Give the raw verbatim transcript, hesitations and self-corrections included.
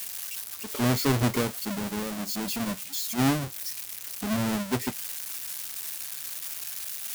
The closer he got to the realization of his dream, the more difficult